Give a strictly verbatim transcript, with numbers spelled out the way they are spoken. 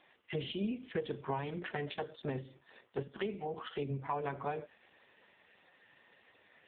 Regie führte Brian Trenchard Smith. Das Drehbuch schrieben Paula Gold